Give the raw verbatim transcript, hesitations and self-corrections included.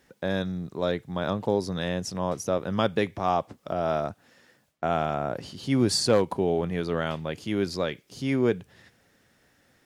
and like my uncles and aunts and all that stuff. And my big pop, uh, uh, he, he was so cool when he was around. Like he was like he would.